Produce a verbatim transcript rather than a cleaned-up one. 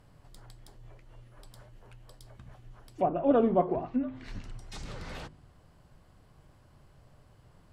Guarda, ora lui va qua.